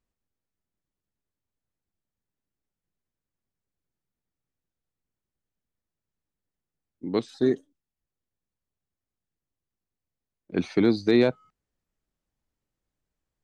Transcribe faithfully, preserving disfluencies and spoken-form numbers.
بصي، الفلوس ديت